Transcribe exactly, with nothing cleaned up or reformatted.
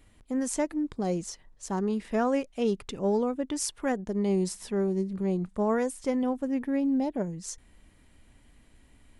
In the second place, Sammy fairly ached all over to spread the news through the green forest and over the green meadows.